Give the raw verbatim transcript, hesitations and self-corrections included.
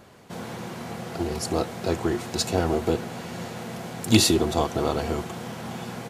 I mean, it's not that great for this camera, but you see what I'm talking about, I hope.